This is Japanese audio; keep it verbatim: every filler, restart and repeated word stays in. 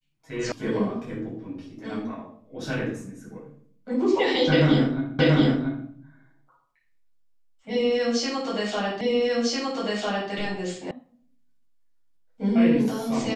それは ケーポップ の聴いて、なんか、おしゃれですね、すごい。いやいやいやいやいや。ええ、お仕事でされて、ええ、お仕事でされてるんですね。うーん、アイリスさ男性